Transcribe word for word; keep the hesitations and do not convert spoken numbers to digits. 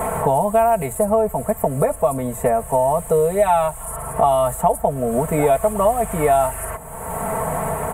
Có gara để xe hơi, phòng khách, phòng bếp và mình sẽ có tới uh, uh, sáu phòng ngủ. Thì uh, trong đó thì uh,